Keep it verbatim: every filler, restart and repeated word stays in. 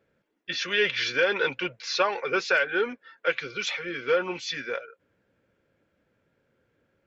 Iswi agejdan n tuddsa d aseɛlem akked d useḥbiber n umsider.